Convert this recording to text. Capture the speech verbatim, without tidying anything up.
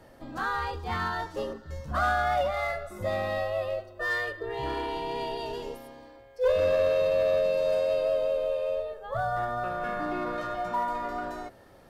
My doubting, I am saved by grace divine.